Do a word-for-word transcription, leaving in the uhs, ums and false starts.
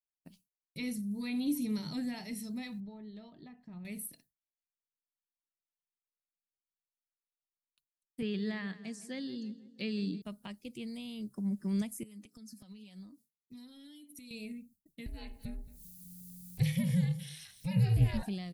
Es buenísima, o sea, eso me voló la cabeza. Sí, la, es el, el papá que tiene como que un accidente con su familia, ¿no? Ay, sí, exacto. Pero, o Sí, sí, sea, sí, la